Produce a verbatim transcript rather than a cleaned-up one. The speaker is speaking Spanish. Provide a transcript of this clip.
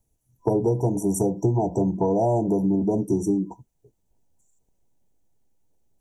Vuelve con su séptima temporada en dos mil veinticinco.